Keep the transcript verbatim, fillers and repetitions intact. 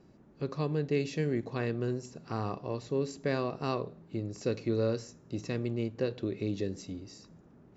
Accommodation requirements are also spelled out in circulars disseminated to agencies.